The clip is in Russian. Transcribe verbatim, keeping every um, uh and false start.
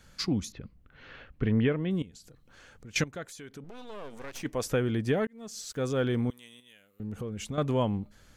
Шустин, премьер-министр. Причем как все это было? Врачи поставили диагноз, сказали ему: не-не-не, Михаил Ильич, надо вам